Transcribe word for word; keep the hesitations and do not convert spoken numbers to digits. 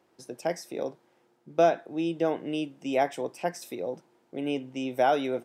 the text field, but we don't need the actual text field. We need the value of